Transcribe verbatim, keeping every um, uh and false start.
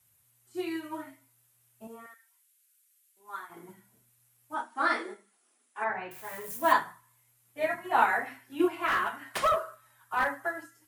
two, and one. What fun. All right, friends. Well, there we are. You have whew, our first